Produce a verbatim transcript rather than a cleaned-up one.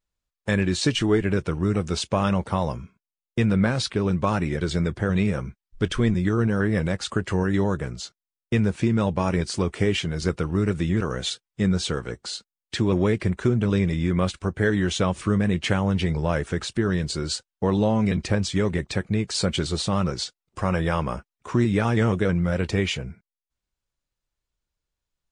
and it is situated at the root of the spinal column. In the masculine body it is in the perineum, between the urinary and excretory organs. In the female body its location is at the root of the uterus, in the cervix. To awaken Kundalini you must prepare yourself through many challenging life experiences, or long intense yogic techniques such as asanas, pranayama, kriya yoga and meditation.